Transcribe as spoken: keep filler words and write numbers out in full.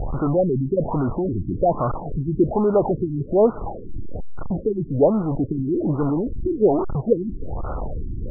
Tottenham est déjà premier tour, je sais pas, enfin, ils étaient premiers de la conférence Ouest, ils étaient les Titans, ils ont été ils ont gagné six zéro.